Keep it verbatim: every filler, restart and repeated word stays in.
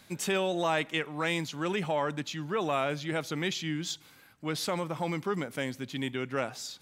until like it rains really hard that you realize you have some issues with some of the home improvement things that you need to address.